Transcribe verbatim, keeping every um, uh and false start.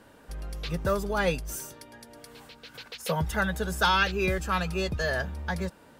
Get those whites. So I'm turning to the side here, trying to get the, I guess,